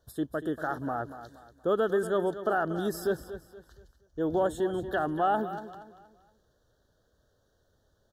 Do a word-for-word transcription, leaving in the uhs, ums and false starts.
Passei para aquele Camargo. Toda vez que eu vou pra missa, eu gosto de ir no Camargo.